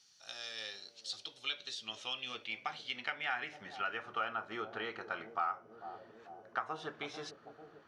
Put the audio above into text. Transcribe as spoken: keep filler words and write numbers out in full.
Ε, σε αυτό που βλέπετε στην οθόνη ότι υπάρχει γενικά μια αρρύθμιση, δηλαδή αυτό το ένα, δύο, τρία κτλ. Καθώς επίσης